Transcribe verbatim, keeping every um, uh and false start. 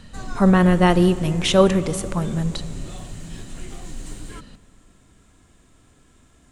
Her manner that evening showed her disappointment.